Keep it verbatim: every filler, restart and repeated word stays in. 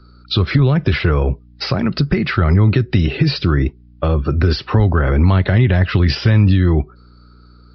So if you like the show, sign up to Patreon. You'll get the history of this program. And Mike, I need to actually send you